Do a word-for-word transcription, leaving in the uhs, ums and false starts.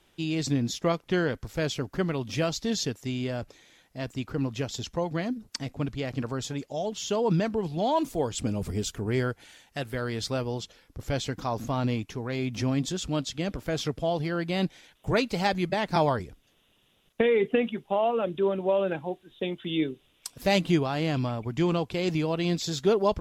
He is an instructor, a professor of criminal justice at the uh, at the Criminal Justice Program at Quinnipiac University. Also a member of law enforcement over his career at various levels. Professor Khalfani Touré joins us once again. Professor Paul here again. Great to have you back. How are you? Hey, thank you, Paul. I'm doing well, and I hope the same for you. Thank you. I am. Uh, we're doing okay. The audience is good. Well,